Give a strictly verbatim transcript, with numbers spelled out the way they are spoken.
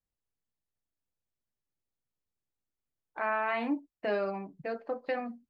Ah, então, eu tô pensando.